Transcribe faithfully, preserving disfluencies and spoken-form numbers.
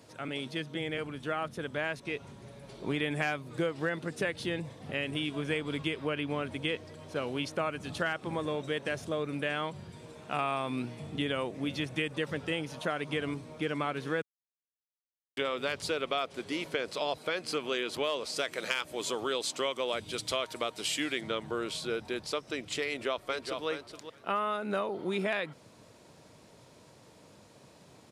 I mean, just being able to drive to the basket, we didn't have good rim protection, and he was able to get what he wanted to get. So we started to trap him a little bit. That slowed him down. Um, you know, we just did different things to try to get him, get him out his rhythm. You know, that said about the defense offensively as well. The second half was a real struggle. I just talked about the shooting numbers. Uh, did something change offensively? Uh, no, we had